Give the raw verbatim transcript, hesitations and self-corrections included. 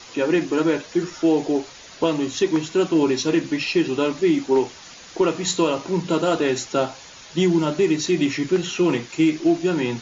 che avrebbero aperto il fuoco quando il sequestratore sarebbe sceso dal veicolo con la pistola puntata alla testa di una delle sedici persone che ovviamente